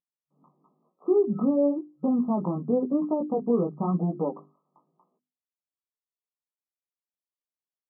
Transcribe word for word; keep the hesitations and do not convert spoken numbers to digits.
Three gray pentagon dey inside purple rectangle box.